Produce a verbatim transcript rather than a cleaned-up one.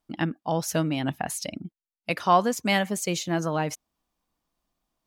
I'm also manifesting. I call this manifestation as a life.